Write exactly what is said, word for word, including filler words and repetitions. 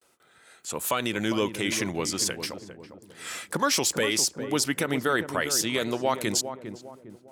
So finding a new location was essential. Commercial space was becoming very pricey, and the walk-in